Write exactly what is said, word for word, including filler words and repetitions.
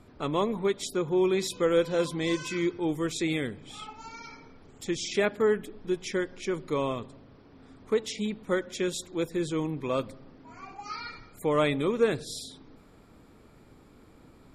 among which the Holy Spirit has made you overseers, to shepherd the church of God, which he purchased with his own blood. For I know this,